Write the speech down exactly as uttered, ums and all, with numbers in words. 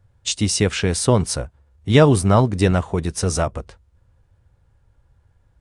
почти севшее солнце, я узнал, где находится запад.